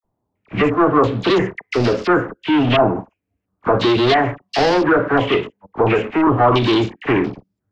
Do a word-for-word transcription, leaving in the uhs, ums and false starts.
This was a brisk in the first few months, but they lost all their profits when the school holidays came.